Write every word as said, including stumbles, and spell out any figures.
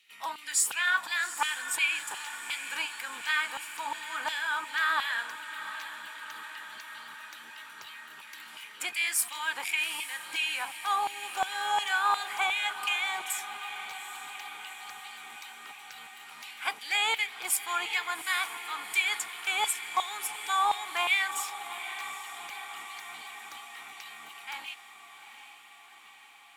Om de straatlantaarn zitten en drinken bij de volle maan. Dit is voor degene die je overal herkent. Het leven is voor jou en mij, want dit is ons moment.